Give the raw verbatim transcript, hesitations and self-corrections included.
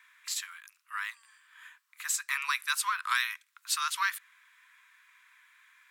to it, right? Because, and, like, that's what I, so that's why I